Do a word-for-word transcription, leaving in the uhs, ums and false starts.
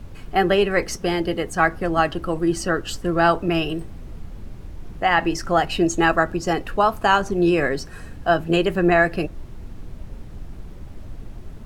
and later expanded its archaeological research throughout Maine. The Abbey's collections now represent twelve thousand years of Native American